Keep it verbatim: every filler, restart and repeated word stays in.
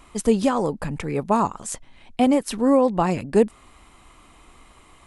is the Yellow Country of Oz, and it's ruled by a good